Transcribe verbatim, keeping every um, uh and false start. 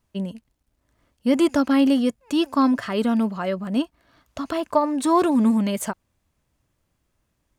यदि तपाईँले यति कम खाइरहनुभयो भने तपाईँ कमजोर हुनुहुनेछ।